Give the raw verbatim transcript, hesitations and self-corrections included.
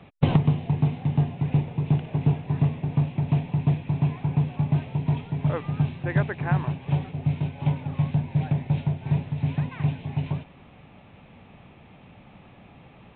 Oh, they got the camera.